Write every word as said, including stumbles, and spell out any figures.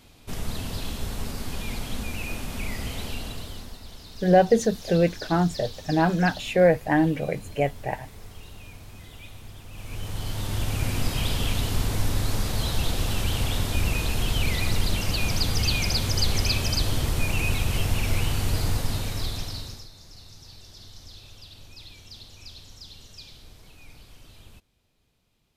Love is a fluid concept, and I'm not sure if androids get that.